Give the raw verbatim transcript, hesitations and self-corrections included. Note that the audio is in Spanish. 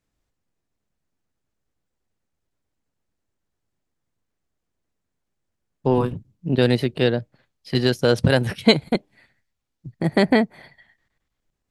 Uy, yo ni siquiera. Sí, yo estaba esperando que...